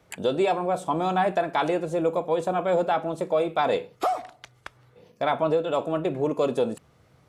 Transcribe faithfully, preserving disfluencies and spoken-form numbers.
जदि आप समय ना तेज काली तो से लोक पैसा ना पाए तो आपको से कही पारे कारण आप डॉक्यूमेंट भूल कर